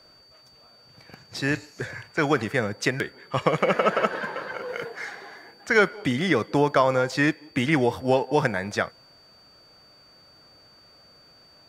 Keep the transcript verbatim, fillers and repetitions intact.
其实这个问题非常的尖锐。这个比例有多高呢？其实比例我我我很难讲。